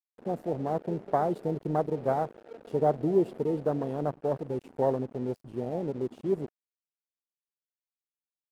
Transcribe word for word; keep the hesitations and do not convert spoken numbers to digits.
conformar com pais tendo que madrugar, chegar duas, três da manhã na porta da escola no começo de ano letivo,